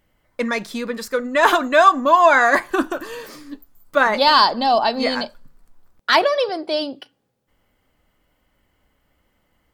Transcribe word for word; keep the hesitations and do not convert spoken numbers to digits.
in my cube and just go, no, no more. But yeah, no, I mean, yeah. I don't even think